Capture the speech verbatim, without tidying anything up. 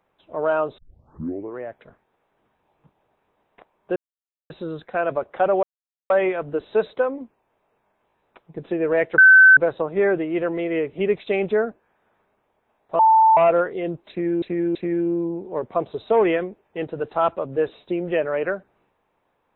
around fuel the reactor. This, this is kind of a cutaway of the system. You can see the reactor vessel here, the intermediate heat exchanger, pumps water into to, to, or pumps the sodium into the top of this steam generator.